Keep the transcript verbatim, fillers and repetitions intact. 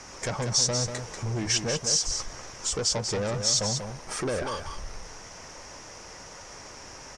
quarante-cinq rue Schnetz, soixante et un, cent, Flers.